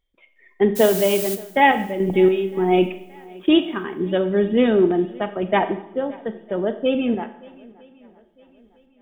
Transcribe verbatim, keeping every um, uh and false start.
And so they've instead been doing like tea times over Zoom and stuff like that, and still facilitating that